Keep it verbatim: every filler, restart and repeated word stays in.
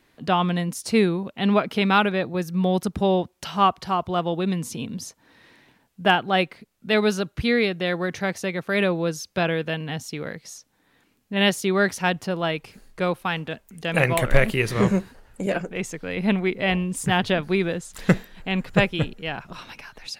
dominance too. And what came out of it was multiple top, top level women's teams. That like, there was a period there where Trek Segafredo was better than S C Works. Then S C Works had to like go find De- Demi and Kopecky as well. Yeah, basically, and we and snatch up Wiebes and Kopecky. Yeah. Oh my God, they're so